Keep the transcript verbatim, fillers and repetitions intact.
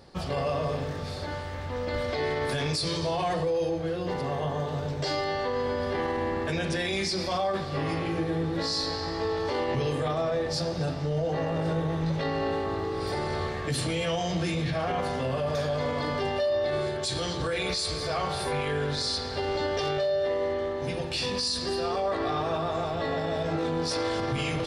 Then tomorrow will dawn, and the days of our years will rise on that morn. If we only have love to embrace without fears, we will kiss with our eyes. We will